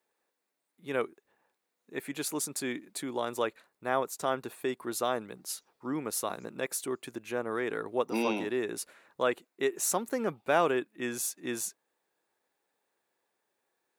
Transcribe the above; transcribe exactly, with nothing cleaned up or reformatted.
you know, if you just listen to two lines like, now it's time to fake resignments, room assignment next door to the generator, what the mm. fuck it is. Like, it something about it is is